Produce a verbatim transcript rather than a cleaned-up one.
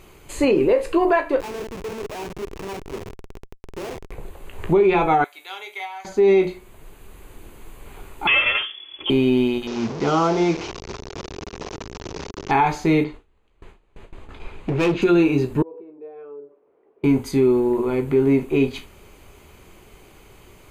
See, let's go back to where you have arachidonic acid, arachidonic acid eventually is broken down into, I believe, H